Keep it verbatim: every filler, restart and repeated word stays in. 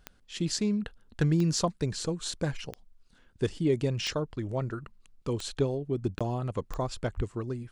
She seemed to mean something so special that he again sharply wondered, though still with the dawn of a prospect of relief.